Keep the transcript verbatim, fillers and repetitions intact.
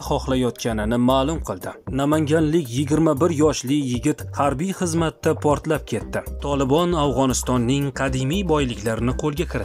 xohlayotganini ma'lum qildi. Namanganlik yigirma bir yoshli yigit harbiy xizmatda portlab ketdi. Tolibon Afg'onistonning qadimiy boyliklarini qo'lga kiritdi.